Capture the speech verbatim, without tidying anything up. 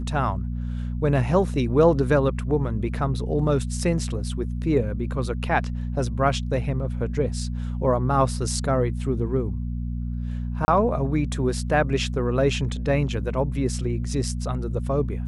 town. When a healthy, well-developed woman becomes almost senseless with fear because a cat has brushed the hem of her dress or a mouse has scurried through the room. How are we to establish the relation to danger that obviously exists under the phobia?